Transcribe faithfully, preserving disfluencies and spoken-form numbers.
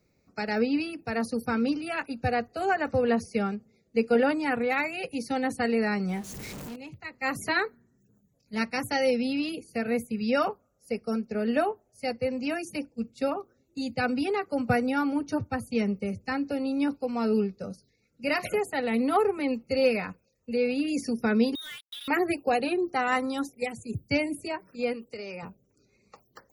para Vivi, para su familia y para toda la población de Colonia Arriague y zonas aledañas. En esta casa, la casa de Vivi, se recibió, se controló, se atendió y se escuchó y también acompañó a muchos pacientes, tanto niños como adultos. Gracias a la enorme entrega de Vivi y su familia, más de cuarenta años de asistencia y entrega.